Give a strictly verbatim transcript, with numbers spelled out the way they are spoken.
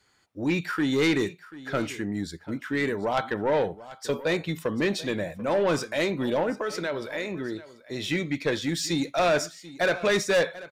We created country music. We created rock and roll. So thank you for mentioning that. No one's angry. The only person that was angry is you because you see us at a place that